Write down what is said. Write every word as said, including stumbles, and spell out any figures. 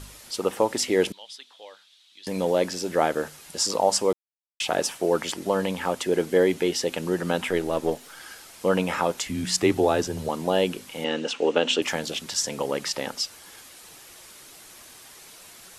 So the focus here is mostly core, using the legs as a driver. This is also a exercise for just learning how to, at a very basic and rudimentary level, learning how to stabilize in one leg, and this will eventually transition to single leg stance.